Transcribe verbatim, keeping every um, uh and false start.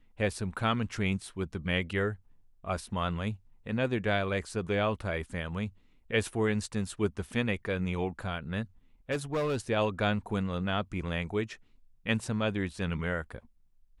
has some common traits with the Magyar, Osmanli, and other dialects of the Altai family, as for instance with the Finnic on the Old Continent, as well as the Algonquin Lenape language, and some others in America.